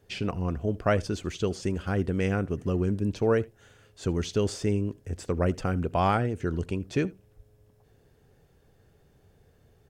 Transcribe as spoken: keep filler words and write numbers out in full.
On home prices, we're still seeing high demand with low inventory. So we're still seeing it's the right time to buy if you're looking to.